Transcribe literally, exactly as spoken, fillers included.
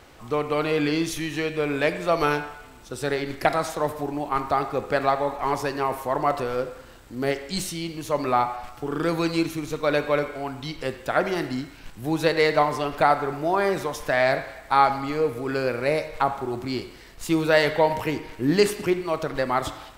de donner les sujets de l'examen, ce serait une catastrophe pour nous en tant que pédagogues, enseignants, formateurs. Mais ici, nous sommes là pour revenir sur ce que les collègues ont dit et très bien dit, vous aider dans un cadre moins austère à mieux vous le réapproprier. Si vous avez compris l'esprit de notre démarche